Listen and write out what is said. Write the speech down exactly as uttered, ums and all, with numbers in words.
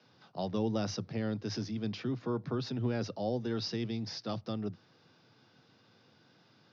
Although less apparent, this is even true for a person who has all their savings stuffed under